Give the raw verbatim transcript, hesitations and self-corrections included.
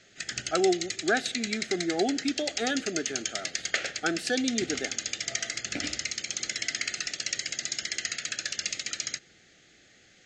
I will rescue you from your own people and from the Gentiles. I'm sending you to them.